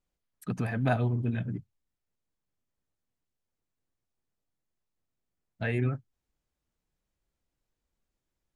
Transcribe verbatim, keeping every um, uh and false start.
كنت بحبها قوي برضه اللعبه دي. ايوه.